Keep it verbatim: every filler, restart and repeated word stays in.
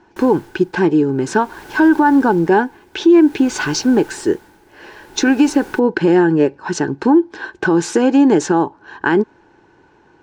품 비타리움에서 혈관 건강 피엠피 사십 맥스, 줄기세포 배양액 화장품 더 세린에서 안